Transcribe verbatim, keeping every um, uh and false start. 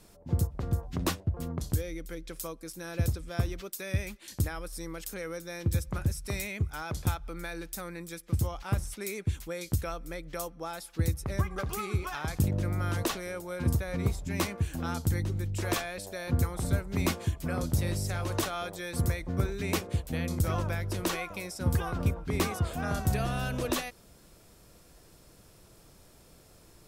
Bigger picture focus, now that's a valuable thing. Now I see much clearer than just my esteem. I pop a melatonin just before I sleep. Wake up, make dope, wash, rinse, and repeat. I keep the mind clear with a steady stream. I pick up the trash that don't serve me. Notice how it's all just make believe. Then go back to making some funky beats. I'm done with letting